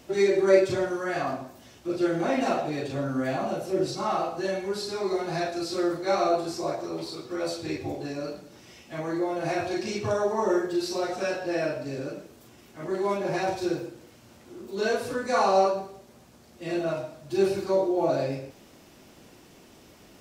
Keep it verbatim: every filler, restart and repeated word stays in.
be a great turnaround. But there may not be a turnaround. If there's not, then we're still going to have to serve God just like those oppressed people did. And we're going to have to keep our word just like that dad did. And we're going to have to live for God in a difficult way.